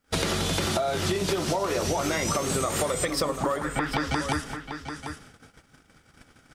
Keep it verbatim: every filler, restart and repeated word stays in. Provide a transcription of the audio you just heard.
Uh, Ginger Warrior, what a name, comes in that follow. Thanks so much, bro.